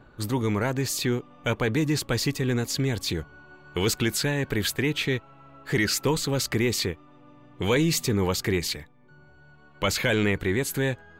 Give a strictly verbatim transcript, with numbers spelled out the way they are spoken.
с другом радостью о победе Спасителя над смертью, восклицая при встрече «Христос воскресе! Воистину воскресе!». Пасхальное приветствие